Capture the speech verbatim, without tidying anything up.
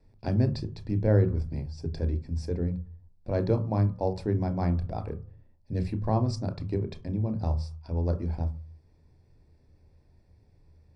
"I meant it to be buried with me," said Teddy, considering, "but I don't mind altering my mind about it, and if you promise not to give it to anyone else, I will let you have it."